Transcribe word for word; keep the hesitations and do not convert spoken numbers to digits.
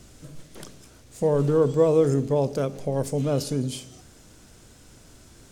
for our dear brother who brought that powerful message.